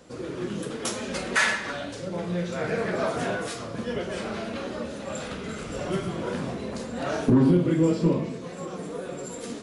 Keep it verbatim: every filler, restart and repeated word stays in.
Уже приглашен.